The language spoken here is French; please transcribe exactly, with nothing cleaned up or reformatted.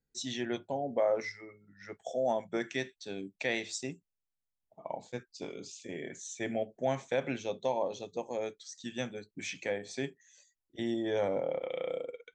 Si j'ai le temps, bah, je, je prends un bucket euh, K F C. En fait, euh, c'est, c'est mon point faible. J'adore, j'adore euh, tout ce qui vient de, de chez K F C. Et, euh,